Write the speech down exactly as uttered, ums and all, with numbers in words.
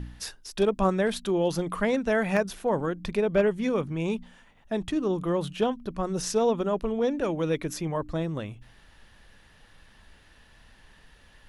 stood upon their stools and craned their heads forward to get a better view of me, and two little girls jumped upon the sill of an open window where they could see more plainly.